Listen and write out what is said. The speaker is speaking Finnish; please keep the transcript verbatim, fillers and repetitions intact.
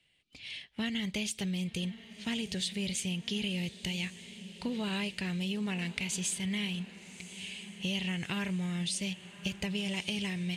Vanhan testamentin valitusvirsien kirjoittaja kuvaa aikaamme Jumalan käsissä näin. Herran armoa on se, että vielä elämme